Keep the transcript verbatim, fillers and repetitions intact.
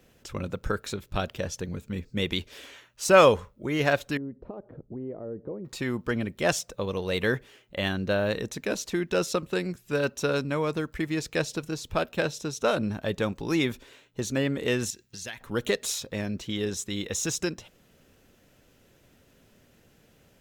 It's one of the perks of podcasting with me, maybe. So we have to talk. We are going to bring in a guest a little later, and uh, it's a guest who does something that uh, no other previous guest of this podcast has done, I don't believe. His name is Zach Ricketts, and he is the assistant